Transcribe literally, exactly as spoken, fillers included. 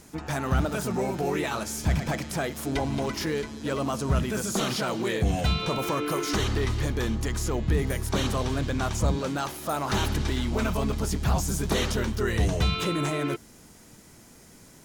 Panorama, that's a Aurora Borealis. Pack, pack it tight for one more trip. Yellow Maserati, that's a Sunshine Whip. Purple fur coat, straight dick pimpin'. Dick so big that explains all the limpin'. Not subtle enough, I don't have to be. When I've owned the pussy palace, is a day turn three. Cane in hand.